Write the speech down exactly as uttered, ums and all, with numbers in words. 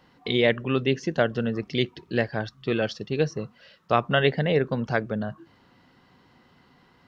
এই অ্যাডগুলো দেখছি তার জন্য যে ক্লিক লেখা চলে আসছে, ঠিক আছে। তো আপনার এখানে এরকম থাকবে না।